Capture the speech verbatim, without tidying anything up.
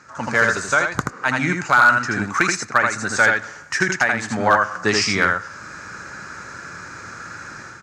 compared to the south, and you plan to increase the price in the south two times more this year.